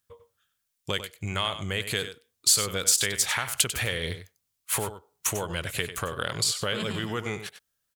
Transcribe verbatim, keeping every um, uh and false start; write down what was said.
like not make it so that states have to pay for for Medicaid programs, right? Mm-hmm. Like we wouldn't